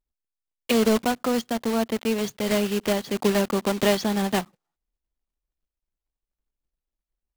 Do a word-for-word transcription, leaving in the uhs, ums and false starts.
Europako estatu batetik bestera egitea sekulako kontraesana da.